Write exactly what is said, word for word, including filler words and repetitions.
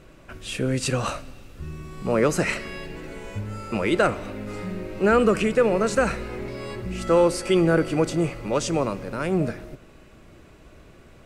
修一郎、もうよせ。もういいだろ。何度聞いても同じだ。人を好きになる気持ちにもしもなんてないんだよ。